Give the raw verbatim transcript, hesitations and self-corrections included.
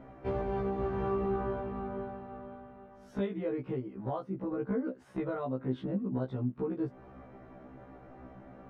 செய்தி அறிக்கை வாசிப்பவர்கள் சிவராமகிருஷ்ணன் மற்றும் புனித